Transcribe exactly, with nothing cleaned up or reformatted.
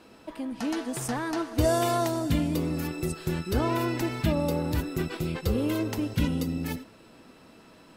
I can hear the sound of violins long before it begins.